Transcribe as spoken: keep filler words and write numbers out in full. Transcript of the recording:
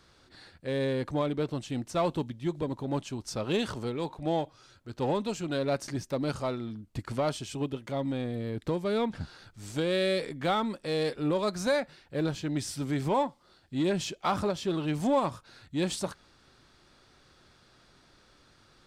כמו אלי ברטון שימצא אותו בדיוק במקומות שהוא צריך, ולא כמו בטורונטו שהוא נאלץ להסתמך על תקווה ששרודר קם טוב היום, וגם לא רק זה, אלא שמסביבו יש אחלה של ריווח, יש שחק...